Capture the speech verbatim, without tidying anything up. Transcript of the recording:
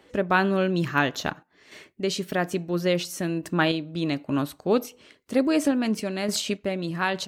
despre banul Mihalcea. Deși frații Buzești sunt mai bine cunoscuți, trebuie să-l menționez și pe Mihalcea